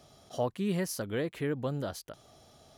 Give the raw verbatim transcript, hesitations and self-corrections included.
Hockey हे सगळे खेळ बंद आसता.